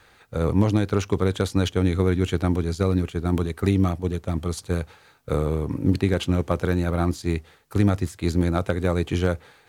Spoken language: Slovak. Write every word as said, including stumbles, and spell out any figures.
Možno je trošku predčasné ešte o nich hovoriť, určite tam bude zeleň, určite tam bude klíma, bude tam proste mitigačné opatrenia v rámci klimatických zmien a tak ďalej. Čiže